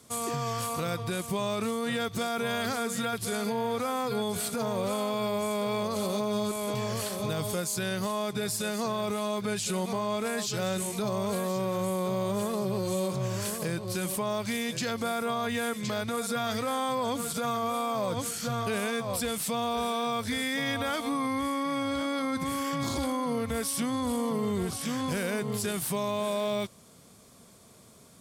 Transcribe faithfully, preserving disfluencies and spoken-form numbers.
رد پاروی پر حضرت هورا افتاد، نفس حادثه ها را به شمارش انداخت. اتفاقی که برای من و زهرا افتاد اتفاقی نبود، خون سوز اتفاق